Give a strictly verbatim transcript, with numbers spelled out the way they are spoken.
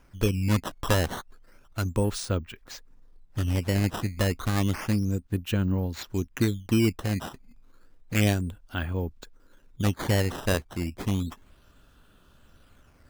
been much pressed on both subjects, and have answered by promising that the generals would give due attention and, I hoped, make satisfactory changes.